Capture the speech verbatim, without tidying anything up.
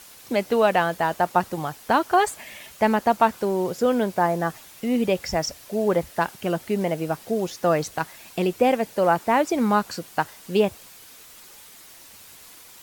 Me tuodaan tämä tapahtuma takas. Tämä tapahtuu sunnuntaina yhdeksäs kuudetta kello kymmenen kuusitoista. Eli tervetuloa täysin maksutta viettämään